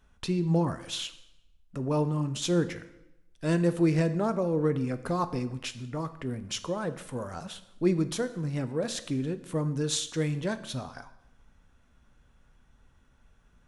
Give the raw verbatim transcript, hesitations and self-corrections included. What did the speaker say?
T. Morris, the well-known surgeon, and if we had not already a copy which the doctor inscribed for us, we would certainly have rescued it from this strange exile.